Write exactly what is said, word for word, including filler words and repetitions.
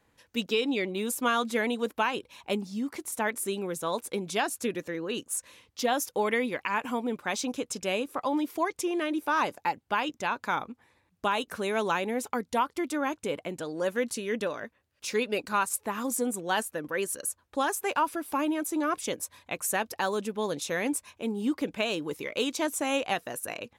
Begin your new smile journey with Byte, and you could start seeing results in just two to three weeks. Just order your at-home impression kit today for only fourteen ninety-five at byte dot com. Byte Clear aligners are doctor-directed and delivered to your door. Treatment costs thousands less than braces. Plus, they offer financing options, accept eligible insurance, and you can pay with your H S A F S A.